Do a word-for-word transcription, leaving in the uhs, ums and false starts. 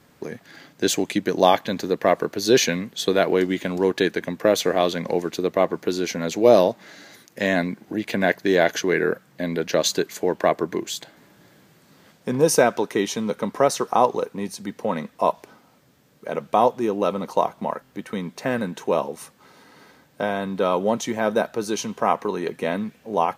This will keep it locked into the proper position, so that way we can rotate the compressor housing over to the proper position as well and reconnect the actuator and adjust it for proper boost. In this application, the compressor outlet needs to be pointing up at about the eleven o'clock mark, between ten and twelve. And uh, once you have that positioned properly, again, lock